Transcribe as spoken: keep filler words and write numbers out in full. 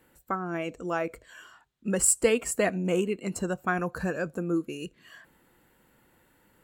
find like mistakes that made it into the final cut of the movie.